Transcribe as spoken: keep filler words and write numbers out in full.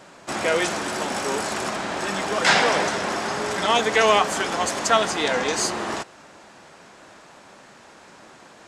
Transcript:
Go into the concourse, and then you've got a choice. You can either go up through the hospitality areas